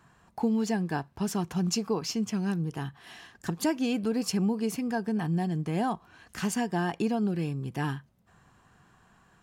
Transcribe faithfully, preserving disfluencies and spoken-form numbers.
고무장갑 벗어 던지고 신청합니다. 갑자기 노래 제목이 생각은 안 나는데요. 가사가 이런 노래입니다.